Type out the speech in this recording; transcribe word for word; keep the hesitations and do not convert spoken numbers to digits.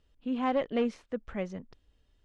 he had at least the present.